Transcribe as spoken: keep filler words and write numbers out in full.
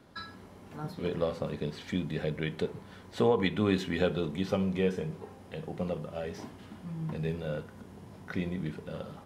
Last weight loss, huh? You can feel dehydrated. So what we do is we have to give some gas and, and open up the eyes, mm. and then uh, clean it with uh,